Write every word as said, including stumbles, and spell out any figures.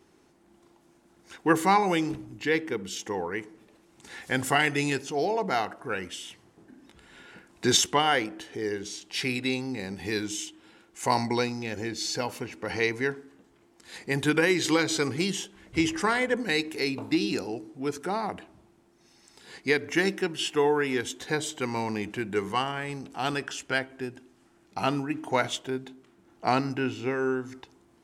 We're following Jacob's story and finding it's all about grace. Despite his cheating and his fumbling and his selfish behavior, in today's lesson, he's, he's trying to make a deal with God. Yet Jacob's story is testimony to divine, unexpected, unrequested, undeserved